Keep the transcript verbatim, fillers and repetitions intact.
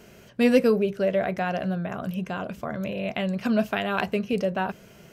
Maybe like a week later, I got it in the mail and he got it for me. And come to find out, I think he did that